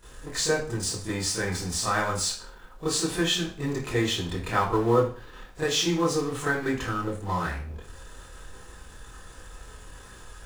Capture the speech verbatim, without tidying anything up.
Acceptance of these things in silence was sufficient indication to Cowperwood that she was of a friendly turn of mind.